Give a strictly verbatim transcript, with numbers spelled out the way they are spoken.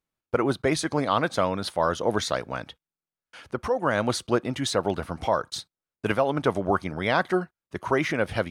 but it was basically on its own as far as oversight went. The program was split into several different parts: the development of a working reactor, the creation of heavy